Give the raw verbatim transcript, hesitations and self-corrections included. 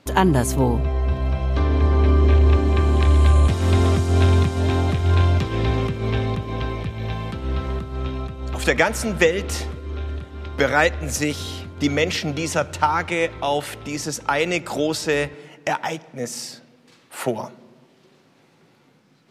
Anderswo. Auf der ganzen Welt bereiten sich die Menschen dieser Tage auf dieses eine große Ereignis vor.